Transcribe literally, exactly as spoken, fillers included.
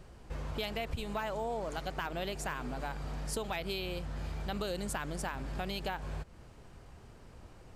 เพียงได้พิมพ์ วาย โอ แล้วก็ตามด้วยเลขสามแล้วก็ส่งไปที่นัมเบอร์หนึ่งสามหนึ่งสามเท่านี้ก็